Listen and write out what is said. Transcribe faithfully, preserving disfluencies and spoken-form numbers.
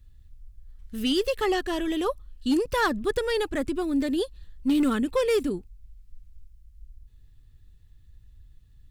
వీధి కళాకారులలో ఇంత అద్భుతమైన ప్రతిభ ఉందని నేను అనుకోలేదు.